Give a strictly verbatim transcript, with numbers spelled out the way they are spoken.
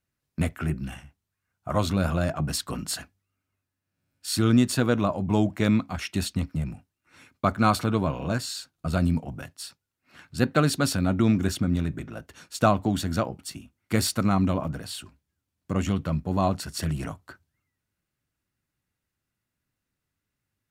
Neklidné, rozlehlé a bez konce. Silnice vedla obloukem až těsně k němu. Pak následoval les a za ním obec. Zeptali jsme se na dům, kde jsme měli bydlet. Stál kousek za obcí. Kestr nám dal adresu. Prožil tam po válce celý rok.